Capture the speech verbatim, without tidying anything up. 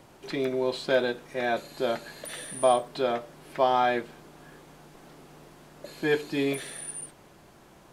We'll set it at uh, about uh, five fifty.